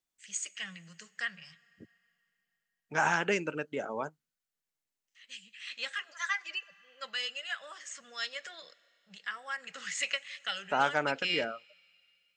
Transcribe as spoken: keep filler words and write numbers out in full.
fisik yang dibutuhkan ya. Nggak ada internet di awan. Ya kan kita kan jadi ngebayanginnya oh semuanya tuh di awan gitu. Maksudnya kan kalau dulu kan Seakan-akan pakai ya